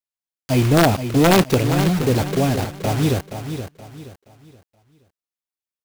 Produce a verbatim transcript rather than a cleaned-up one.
Ainhoa, Ainhoa, tu hermana de la cuadra, Ramira, Ramira, Ramira, Ramira.